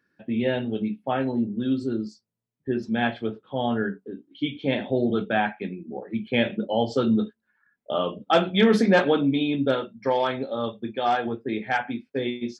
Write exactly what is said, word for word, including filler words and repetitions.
At the end, when he finally loses his match with Conor, he can't hold it back anymore. He can't. All of a sudden, the, uh, I've, you ever seen that one meme, the drawing of the guy with the happy face